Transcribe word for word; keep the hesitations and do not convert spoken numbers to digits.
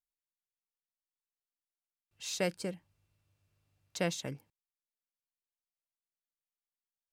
šećer, češalj.